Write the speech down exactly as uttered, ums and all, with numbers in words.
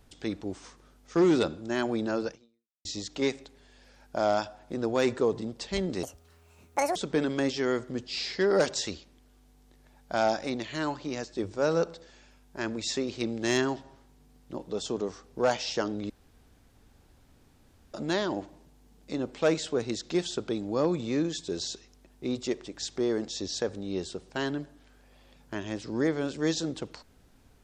people f- through them. Now we know that he uses his gift uh, in the way God intended. But there's also been a measure of maturity uh, in how he has developed, and we see him now, not the sort of rash young youth, but now in a place where his gifts are being well used as Egypt experiences seven years of famine and has risen to